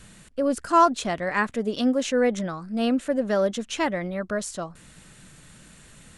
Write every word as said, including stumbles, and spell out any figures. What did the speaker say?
It was called Cheddar after the English original, named for the village of Cheddar near Bristol.